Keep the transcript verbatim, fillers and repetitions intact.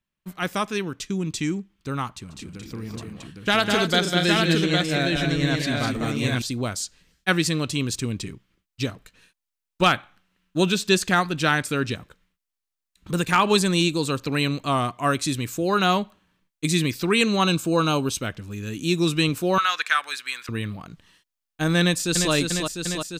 I thought they were two and two. They're not two and two. They're three and two. Shout out to the best division in the N F C, by the way, the N F C West. Every single team is two and two. Joke. But we'll just discount the Giants. They're a joke. But the Cowboys and the Eagles are three and uh, are excuse me four and zero. Excuse me, three and one and four and zero respectively. The Eagles being four and zero, the Cowboys being three and one. And then it's just like, and it's just, and it's just